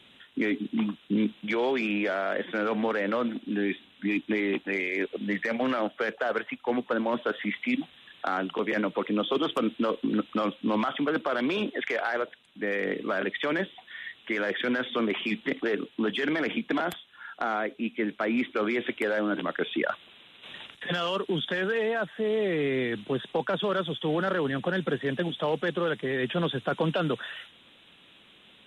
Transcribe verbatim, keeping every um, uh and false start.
yo y uh, el senador Moreno le, le, le, le demos una oferta a ver si cómo podemos asistir al gobierno, porque nosotros, no, no, lo más importante para mí es que hay las, de, las elecciones, que las elecciones son legítimas, legítimas uh, y que el país todavía se queda en una democracia. Senador, usted eh, hace pues pocas horas sostuvo una reunión con el presidente Gustavo Petro, de la que de hecho nos está contando.